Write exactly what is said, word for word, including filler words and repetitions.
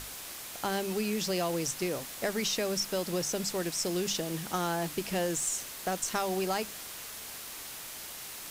Um, we usually always do. Every show is filled with some sort of solution uh, because that's how we like